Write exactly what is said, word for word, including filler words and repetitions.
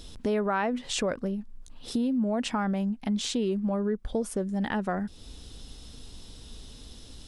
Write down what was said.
They arrived shortly, he more charming and she more repulsive than ever.